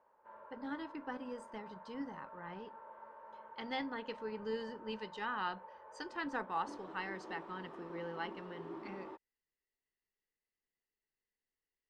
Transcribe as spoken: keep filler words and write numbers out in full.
But not everybody is there to do that, right? And then, like, if we lose, leave a job, sometimes our boss will hire us back on if we really like him and